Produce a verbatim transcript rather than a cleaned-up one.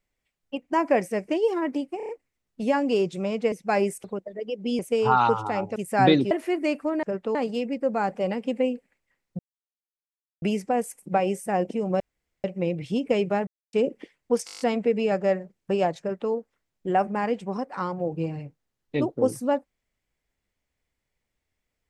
इतना कर सकते हैं, हाँ ठीक है। यंग एज में जैसे बाईस तक होता था कि बीस से हाँ कुछ टाइम तक साल की, बिल्कुल फिर देखो ना तो ये भी तो बात है ना कि भाई बीस बाईस बाईस साल की उम्र में भी कई बार बच्चे उस टाइम पे भी, अगर भाई आजकल तो लव मैरिज बहुत आम हो गया है, तो बिल्कुल उस वक्त